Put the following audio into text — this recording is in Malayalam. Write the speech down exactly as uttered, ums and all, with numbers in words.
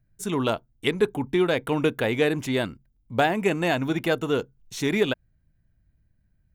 ിലുള്ള എന്റെ കുട്ടിയുടെ അക്കൗണ്ട് കൈകാര്യം ചെയ്യാൻ ബാങ്ക് എന്നെ അനുവദിക്കാത്തത് ശരിയല്ല.